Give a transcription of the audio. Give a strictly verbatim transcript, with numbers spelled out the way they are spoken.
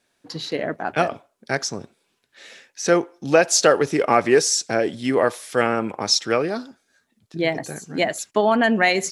to share about that. Oh, excellent. So let's start with the obvious. Uh, you are from Australia? Did yes, right? yes. Born and raised